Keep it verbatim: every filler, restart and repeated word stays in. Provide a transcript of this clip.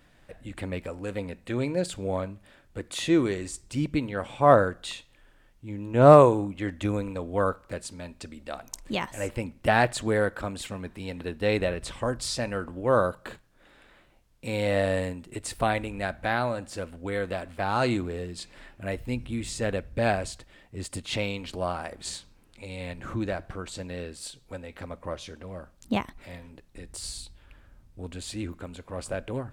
you can make a living at doing this, one. But two is, deep in your heart, you know you're doing the work that's meant to be done. Yes. And I think that's where it comes from at the end of the day, that it's heart-centered work, and it's finding that balance of where that value is. And I think you said it best, is to change lives and who that person is when they come across your door. Yeah. And it's, we'll just see who comes across that door.